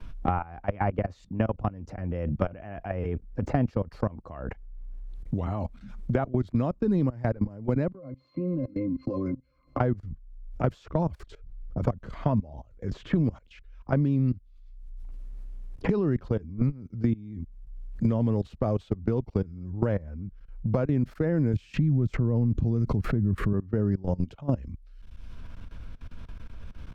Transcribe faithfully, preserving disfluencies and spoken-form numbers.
uh, I, I guess no pun intended, but a, a potential trump card. Wow, that was not the name I had in mind. Whenever I've seen that name floated, I've I've scoffed. I thought, come on, it's too much. I mean, Hillary Clinton, the nominal spouse of Bill Clinton, ran, but in fairness, she was her own political figure for a very long time.